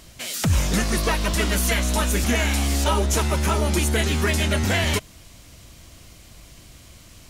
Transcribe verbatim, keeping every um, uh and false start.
Liquid's back up in the sense once again. Old Chopper Cohen, we steady bringing the pain.